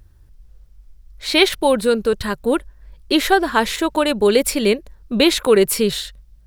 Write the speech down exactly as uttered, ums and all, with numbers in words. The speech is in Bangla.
শেষ পর্যন্ত ঠাকুর ঈষৎ হাস্য করে বলেছিলেন, বেশ করেছিস।